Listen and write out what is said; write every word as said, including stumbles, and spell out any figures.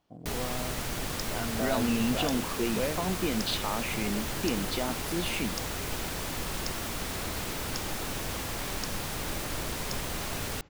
让民众可以方便查询店家资讯。